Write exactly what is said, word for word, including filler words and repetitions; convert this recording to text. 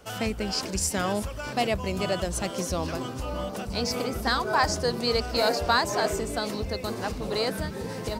Feita a inscrição para aprender a dançar kizomba. A inscrição basta vir aqui ao espaço, à Associação de Luta contra a Pobreza.